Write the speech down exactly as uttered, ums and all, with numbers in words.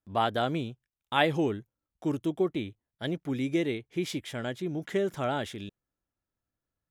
बादामी, आयहोल, कुर्तुकोटी आनी पुलिगेरे हीं शिक्षणाचीं मुखेल थळां आशिल्लीं.